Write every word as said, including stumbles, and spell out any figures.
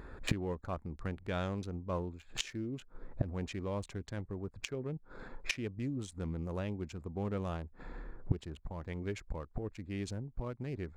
She wore cotton print gowns and bulged shoes, and when she lost her temper with the children, she abused them in the language of the borderline, which is part English, part Portuguese, and part native.